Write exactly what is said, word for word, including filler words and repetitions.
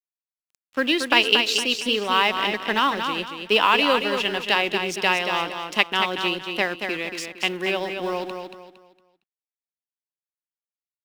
Produced by H C P Live Endocrinology, the audio version of Diabetes Dialogue, Technology, Therapeutics, and Real World